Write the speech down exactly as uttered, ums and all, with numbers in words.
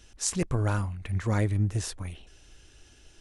Slip around and drive him this way.